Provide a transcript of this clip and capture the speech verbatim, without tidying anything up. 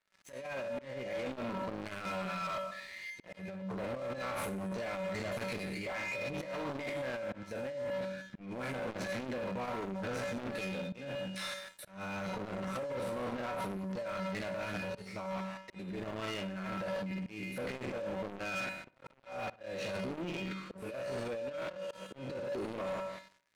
Saya dari ayam كنا يعني لما كنا نلعب في المنطقة عندنا فاكر يعني كان دي أول إحنا من زمان وإحنا كنا ساكنين جنب بعض والمدرسة كمان كانت جنبنا كنا بنخلص ونقعد نلعب في المنطقة عندنا بقى أنت تطلع تجيب لنا مية من عندك من البيت فاكر لما كنا شاهدوني وفي الآخر وقعنا وأنت تقول